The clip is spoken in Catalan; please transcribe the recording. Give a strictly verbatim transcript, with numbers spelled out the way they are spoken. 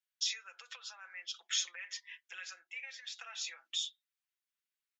de tots els elements obsolets de les antigues instal·lacions.